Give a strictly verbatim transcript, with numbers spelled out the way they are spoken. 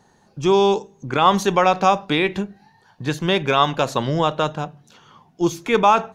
जो ग्राम से बड़ा था पेठ, जिसमें ग्राम का समूह आता था। उसके बाद